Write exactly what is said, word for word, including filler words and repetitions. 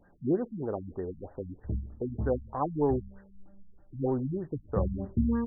The other thing that I do with the funds is that I will, will use the funds